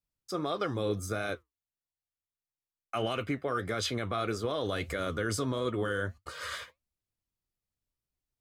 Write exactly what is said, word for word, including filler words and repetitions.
some other modes that a lot of people are gushing about as well. Like uh, there's a mode where